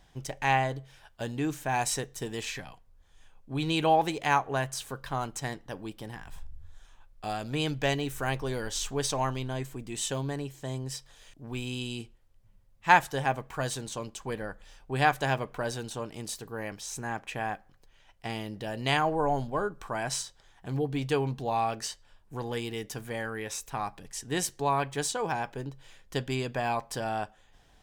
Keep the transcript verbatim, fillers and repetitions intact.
to add a new facet to this show. We need all the outlets for content that we can have. Uh, me and Benny, frankly, are a Swiss Army knife. We do so many things. We have to have a presence on Twitter. We have to have a presence on Instagram, Snapchat. And uh, now we're on WordPress, and we'll be doing blogs related to various topics. This blog just so happened to be about uh,